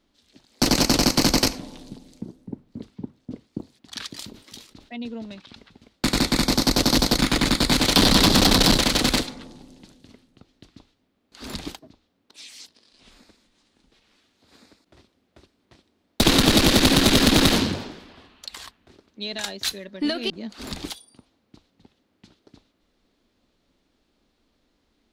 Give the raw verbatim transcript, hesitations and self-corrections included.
Panic room में ये रहा, इस पेड़ पे गया।